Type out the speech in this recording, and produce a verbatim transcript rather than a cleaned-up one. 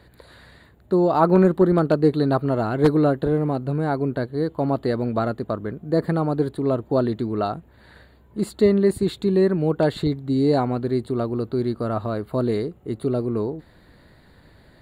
তো আগুনের পরিমাণটা দেখলেন আপনারা, রেগুলেটরের মাধ্যমে আগুনটাকে কমাতে এবং বাড়াতে পারবেন। দেখেন আমাদের চুলার কোয়ালিটিগুলা, স্টেনলেস স্টিলের মোটা শিট দিয়ে আমাদের এই চুলাগুলো তৈরি করা হয়, ফলে এই চুলাগুলো